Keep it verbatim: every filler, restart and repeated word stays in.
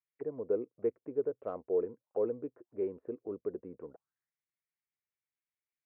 മുതൽ വ്യക്തിഗത trampoline Olympic ഗെയിംസിൽ ഉൾപ്പെടുത്തിയിട്ടുണ്ട്.